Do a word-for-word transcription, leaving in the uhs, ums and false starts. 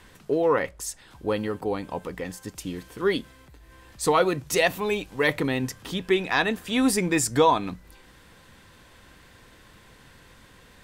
Oryx when you're going up against a tier three. So I would definitely recommend keeping and infusing this gun